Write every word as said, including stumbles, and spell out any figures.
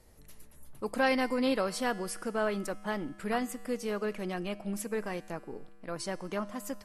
우크라이나군이 러시아 모스크바와 인접한 브란스크 지역을 겨냥해 공습을 가했다고 러시아 국영 타스